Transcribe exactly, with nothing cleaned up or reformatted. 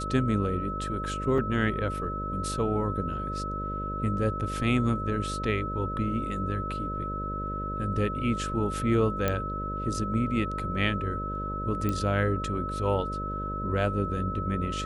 stimulated to extraordinary effort when so organized, in that the fame of their state will be in their keeping, and that each will feel that his immediate commander will desire to exalt rather than diminish